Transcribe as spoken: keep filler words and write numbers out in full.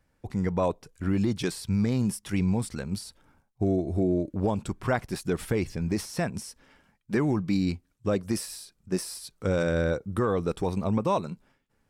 talking about religious mainstream Muslims who who want to practice their faith in this sense, there will be like this this uh, girl that was in Almadalen.